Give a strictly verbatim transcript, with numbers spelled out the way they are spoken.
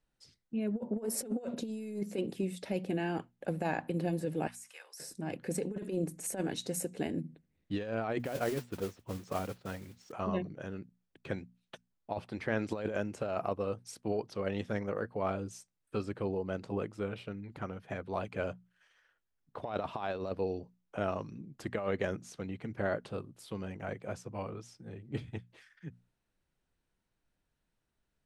Yeah. What, what, so what do you think you've taken out of that in terms of life skills? Like, because it would have been so much discipline. Yeah, I, gu- I guess the discipline side of things, Yeah. um, and can often translate it into other sports or anything that requires physical or mental exertion, kind of have like a quite a high level um, to go against when you compare it to swimming, I, I suppose.